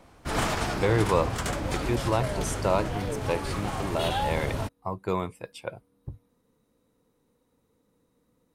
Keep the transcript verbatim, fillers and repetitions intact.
Very well. If you'd like to start your inspection of the lab area, I'll go and fetch her.